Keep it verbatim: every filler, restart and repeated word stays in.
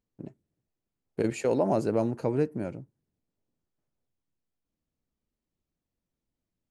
Hani böyle bir şey olamaz ya, ben bunu kabul etmiyorum.